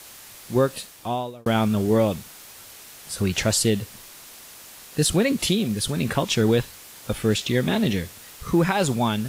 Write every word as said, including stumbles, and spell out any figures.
works all around the world. So he trusted this winning team, this winning culture with a first-year manager who has won